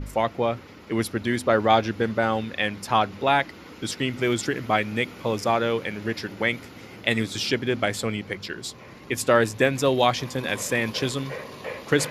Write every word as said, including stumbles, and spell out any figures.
Farquhar. It was produced by Roger Birnbaum and Todd Black. The screenplay was written by Nick Pelizzotto and Richard Wenk, and it was distributed by Sony Pictures. It stars Denzel Washington as Sam Chisholm,